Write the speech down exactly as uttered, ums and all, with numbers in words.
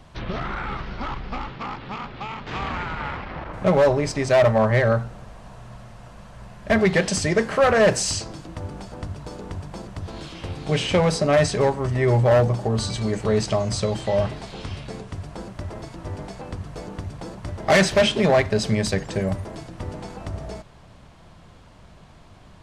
Oh well, at least he's out of our hair. And we get to see the credits! Which show us a nice overview of all the courses we've raced on so far. I especially like this music too.